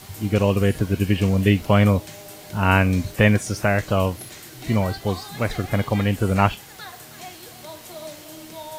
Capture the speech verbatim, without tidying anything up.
you get all the way to the Division One League final, and then it's the start of, you know, I suppose Wexford kind of coming into the national